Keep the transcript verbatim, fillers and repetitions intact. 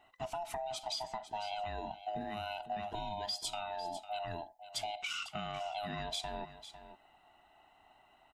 I think for me specifically, you know, my, my goal was to, you know, teach uh, young users